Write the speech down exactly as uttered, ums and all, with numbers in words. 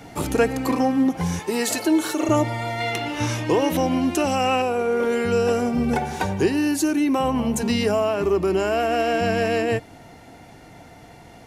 Trekt krom, is dit een grap of om te huilen? Is er iemand die haar benijdt?